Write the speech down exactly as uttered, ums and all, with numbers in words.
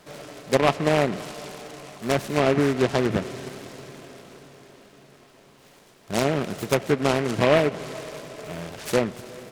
عبد الرحمن مسموع به بحيثا. ها انت تكتب معي من الفوائد؟ احسنت.